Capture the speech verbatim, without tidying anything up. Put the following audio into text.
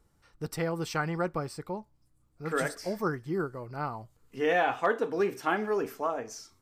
The Tale of the Shiny Red Bicycle. That's Correct. Just over a year ago now. Yeah, hard to believe. Time really flies.